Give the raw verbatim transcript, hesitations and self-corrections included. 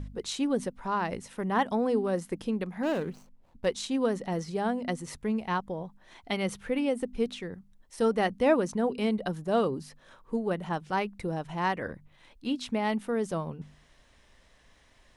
But she was surprised, for not only was the kingdom hers, but she was as young as a spring apple and as pretty as a pitcher, so that there was no end of those who would have liked to have had her, each man for his own.